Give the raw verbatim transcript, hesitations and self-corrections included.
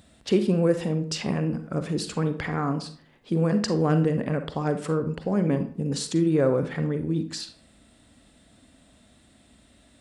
Taking with him ten of his twenty pounds, he went to London and applied for employment in the studio of Henry Weekes.